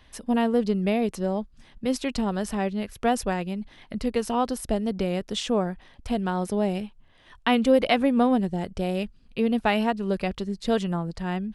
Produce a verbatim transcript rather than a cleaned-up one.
When I lived in Marysville, Mister Thomas hired an express wagon and took us all to spend the day at the shore, ten miles away. I enjoyed every moment of that day, even if I had to look after the children all the time.